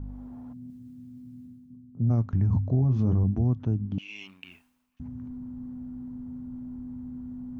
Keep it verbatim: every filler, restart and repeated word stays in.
Как легко заработать деньги.